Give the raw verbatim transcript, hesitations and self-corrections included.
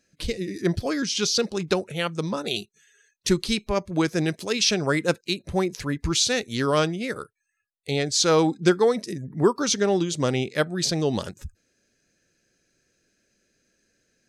employers just simply don't have the money to keep up with an inflation rate of eight point three percent year on year. And so they're going to, workers are going to lose money every single month.